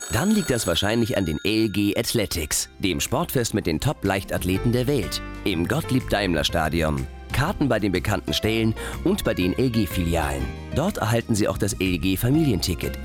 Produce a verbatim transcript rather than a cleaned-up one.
Dann liegt das wahrscheinlich an den A L G Athletics, dem Sportfest mit den Top-Leichtathleten der Welt, im Gottlieb-Daimler-Stadion. Karten bei den bekannten Stellen und bei den L G-Filialen. Dort erhalten Sie auch das L G-Familienticket.